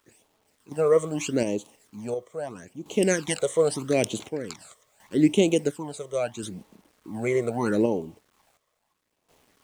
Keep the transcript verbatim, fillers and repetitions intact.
You're going to revolutionize your prayer life. You cannot get the fullness of God just praying. And you can't get the fullness of God just reading the word alone.